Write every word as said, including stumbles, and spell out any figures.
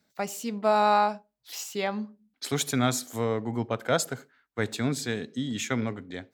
Спасибо всем. Слушайте нас в Google подкастах, в iTunes и еще много где.